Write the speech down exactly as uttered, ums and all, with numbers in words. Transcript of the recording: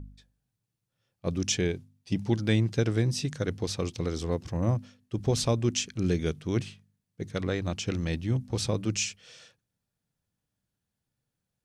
aduce tipuri de intervenții care pot să ajute la rezolva problema, tu poți să aduci legături pe care le ai în acel mediu, poți să aduci